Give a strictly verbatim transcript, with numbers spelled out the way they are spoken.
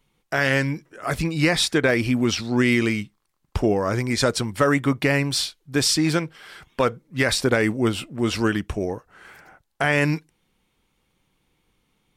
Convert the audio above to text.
And I think yesterday he was really poor. I think he's had some very good games this season, but yesterday was was really poor. And